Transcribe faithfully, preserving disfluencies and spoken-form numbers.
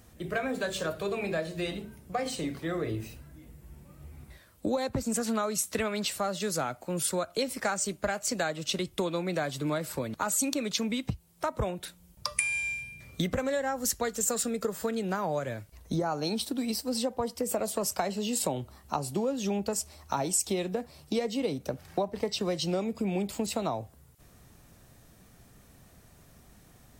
E para me ajudar a tirar toda a umidade dele, baixei o Clearwave. O app é sensacional e extremamente fácil de usar. Com sua eficácia e praticidade, eu tirei toda a umidade do meu iPhone. Assim que emitir um bip, tá pronto. E para melhorar, você pode testar o seu microfone na hora. E além de tudo isso, você já pode testar as suas caixas de som, as duas juntas, à esquerda e à direita. O aplicativo é dinâmico e muito funcional.